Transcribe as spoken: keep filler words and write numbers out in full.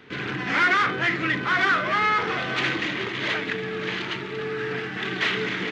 Eccoli!